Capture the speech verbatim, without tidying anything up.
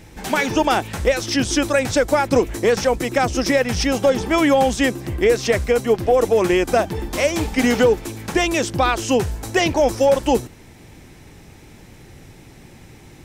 Mais uma, este Citroën C quatro, este é um Picasso G R X dois mil e onze, este é câmbio borboleta, é incrível, tem espaço, tem conforto.